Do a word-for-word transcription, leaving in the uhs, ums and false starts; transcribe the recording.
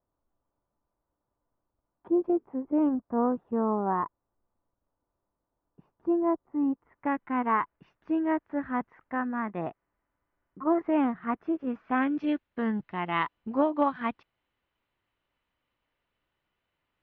期日前投票はしちがついつかからしちがつはつかまでごぜんはちじさんじゅっぷんからごごはち